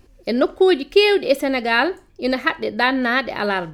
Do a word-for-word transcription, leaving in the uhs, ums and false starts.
e nokkuuji keewɗi e Sénégal ina haɗɗi ɗannaade alarba